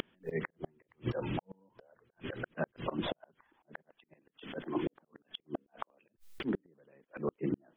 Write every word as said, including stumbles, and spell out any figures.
ደግሞ በአሁኑ ሰዓት ሀገራችን ያለችበት ሁኔታ ሁላችንም እናውቀዋለን። እንግዲህ በላይ ጸሎት የሚያስ